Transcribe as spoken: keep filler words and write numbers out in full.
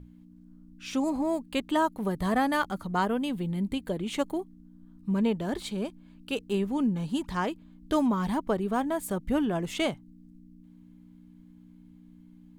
શું હું કેટલાક વધારાના અખબારોની વિનંતી કરી શકું? મને ડર છે કે એવું નહીં થાય તો મારા પરિવારના સભ્યો લડશે.